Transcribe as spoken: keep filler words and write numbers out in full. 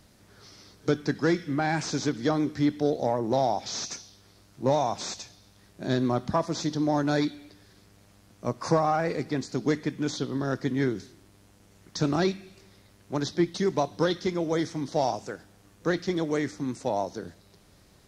But the great masses of young people are lost. Lost. And my prophecy tomorrow night, a cry against the wickedness of American youth. Tonight, I want to speak to you about breaking away from Father. Breaking away from Father.